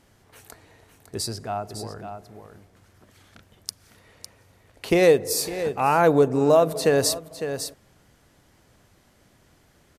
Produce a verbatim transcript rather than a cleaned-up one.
This is God's this word. Is God's word. Kids, Kids, I would love to... Love to